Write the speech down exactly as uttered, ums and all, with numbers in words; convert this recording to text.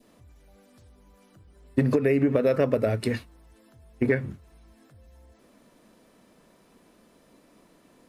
जिनको नहीं भी पता था बता के, ठीक है।